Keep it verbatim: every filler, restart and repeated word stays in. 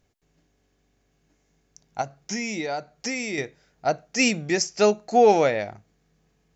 а ты а ты а ты бестолковая